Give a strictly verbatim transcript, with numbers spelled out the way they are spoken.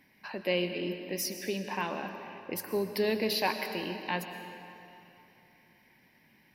Her Devi, the supreme power, is called Durga Shakti as